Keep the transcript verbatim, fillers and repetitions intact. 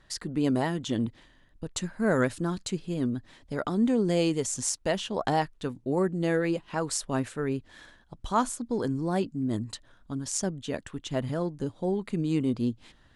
This could be imagined, but to her, if not to him, there underlay this especial act of ordinary housewifery, a possible enlightenment on a subject which had held the whole community